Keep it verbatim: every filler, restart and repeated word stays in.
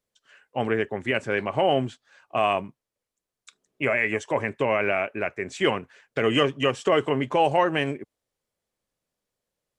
hombres de confianza de Mahomes, um, y ellos cogen toda la, la atención. Pero yo, yo estoy con mi Cole Hardman.